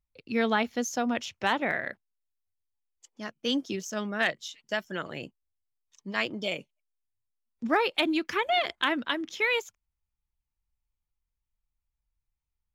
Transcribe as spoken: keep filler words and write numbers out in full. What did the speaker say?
your life is so much better. Yeah. Thank you so much. Definitely. Night and day. Right. And you kind of, I'm, I'm curious